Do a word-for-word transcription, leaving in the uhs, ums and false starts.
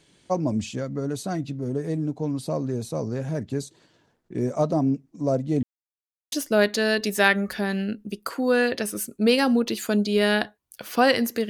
kalmamış ya. Böyle sanki böyle elini kolunu sallaya sallaya herkes e, adamlar geliyor. Leute, die sagen können, wie cool, das ist mega mutig von dir, voll inspirierend.